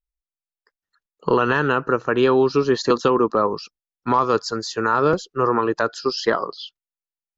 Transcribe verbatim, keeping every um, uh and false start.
La nena preferia usos i estils europeus, modes sancionades, normalitats socials.